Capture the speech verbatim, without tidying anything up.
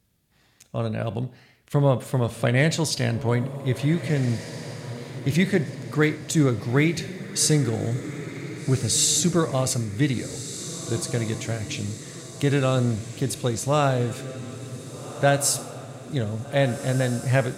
on an album. From a from a financial standpoint, if you can, if you could great do a great single with a super awesome video that's going to get traction, get it on Kids Place Live, that's, you know, and, and then have it